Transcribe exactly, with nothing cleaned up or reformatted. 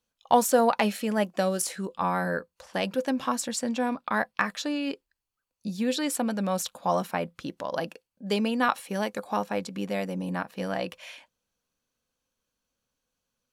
Also, I feel like those who are plagued with imposter syndrome are actually usually some of the most qualified people. Like, they may not feel like they're qualified to be there. They may not feel like